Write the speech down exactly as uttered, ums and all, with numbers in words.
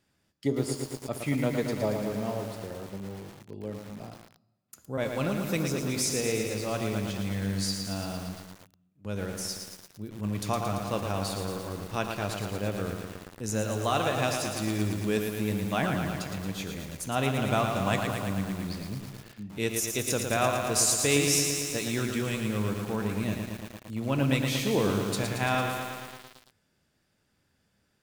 give us a few nuggets about your knowledge there, then we'll, we'll learn from that. Right. One of the things that we say as audio engineers, um, whether it's we, when we talk on Clubhouse or, or the podcast or whatever, is that a lot of it has to do with the environment in which you're in. It's not even about the microphone you're using. It's it's about the space that you're doing your recording in. You want to make sure to have